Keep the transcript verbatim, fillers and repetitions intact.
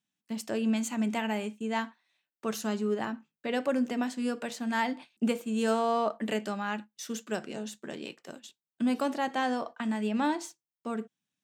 Estoy inmensamente agradecida por su ayuda, pero por un tema suyo personal decidió retomar sus propios proyectos. No he contratado a nadie más porque